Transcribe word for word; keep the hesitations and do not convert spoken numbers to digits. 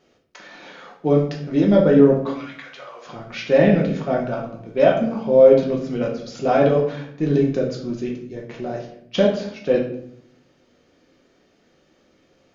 Und wie immer bei Europe Calling könnt ihr eure Fragen stellen und die Fragen der anderen bewerten. Heute nutzen wir dazu Slido. Den Link dazu seht ihr gleich im Chat. Stellt